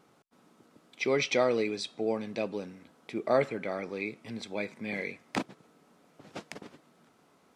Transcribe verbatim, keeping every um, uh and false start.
George Darley was born in Dublin to Arthur Darley and his wife Mary.